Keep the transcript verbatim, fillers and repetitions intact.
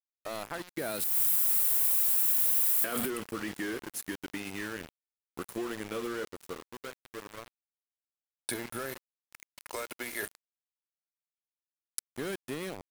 Uh, how are you guys? I'm doing pretty good. It's good to be here and recording another episode. What about you, brother? Doing great. Glad to be here. Good deal.